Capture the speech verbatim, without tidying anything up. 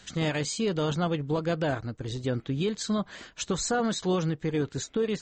Россия должна быть благодарна президенту Ельцину, что в самый сложный период истории